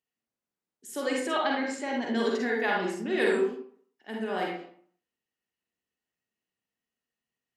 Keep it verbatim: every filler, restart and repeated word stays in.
So they still understand that military families move, and they're like,